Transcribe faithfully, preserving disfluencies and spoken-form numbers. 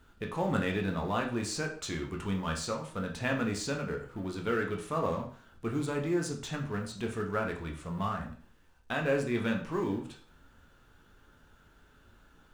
It culminated in a lively set-to between myself and a Tammany senator who was a very good fellow, but whose ideas of temperance differed radically from mine. And as the event proved,